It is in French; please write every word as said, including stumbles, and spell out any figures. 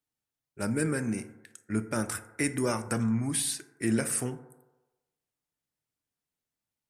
La même année, le peintre Édouard Dammous et Lafont